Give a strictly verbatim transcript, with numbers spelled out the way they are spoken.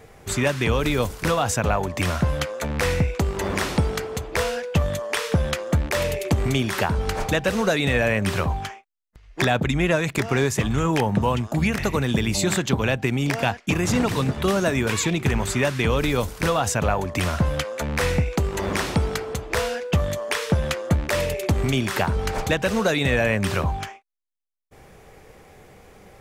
La velocidad de Oreo no va a ser la última. Milka. La ternura viene de adentro. La primera vez que pruebes el nuevo bombón cubierto con el delicioso chocolate Milka y relleno con toda la diversión y cremosidad de Oreo no va a ser la última. Milka. La ternura viene de adentro.